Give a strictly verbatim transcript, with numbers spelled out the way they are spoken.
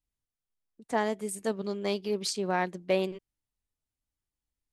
Bir tane dizide bununla ilgili bir şey vardı. Beyin